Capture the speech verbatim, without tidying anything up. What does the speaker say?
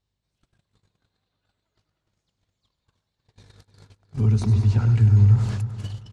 Du würdest mich nicht anlügen, oder?